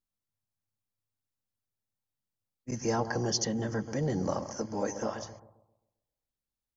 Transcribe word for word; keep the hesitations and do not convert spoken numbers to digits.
Maybe the alchemist had never been in love, the boy thought.